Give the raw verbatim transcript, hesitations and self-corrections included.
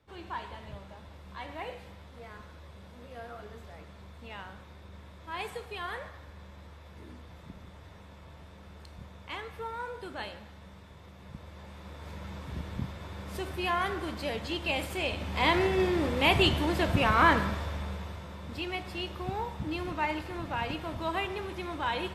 कोई फायदा नहीं होगा। आई राइट? या वी आर ऑलवेज राइट। या हाय Sufiyan, I am from Dubai. Sufiyan Gujjar जी कैसे? एम मैं ठीक हूँ सुफियान जी, मैं ठीक हूँ। न्यू मोबाइल की मुबारक हो। गौहर ने मुझे मुबारक